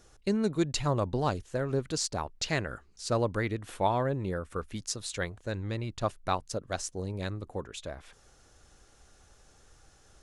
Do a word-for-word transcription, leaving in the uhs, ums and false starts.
In the good town of Blythe there lived a stout tanner, celebrated far and near for feats of strength and many tough bouts at wrestling and the quarterstaff.